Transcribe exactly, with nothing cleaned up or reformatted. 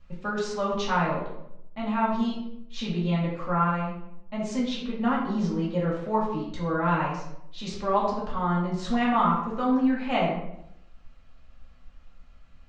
first slow child, and how he she began to cry, and since she could not easily get her forefeet to her eyes, she sprawled to the pond and swam off with only her head